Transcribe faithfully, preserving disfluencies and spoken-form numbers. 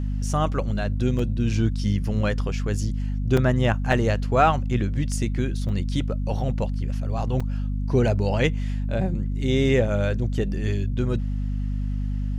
simple, on a deux modes de jeu qui vont être choisis de manière aléatoire et le but c'est que son équipe remporte. Il va falloir donc collaborer euh, et euh, donc il y a deux modes